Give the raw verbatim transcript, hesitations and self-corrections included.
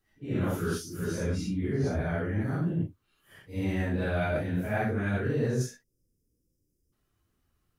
You know, for, for seventeen years, I, I ran a company. And, uh, and the fact of the matter is,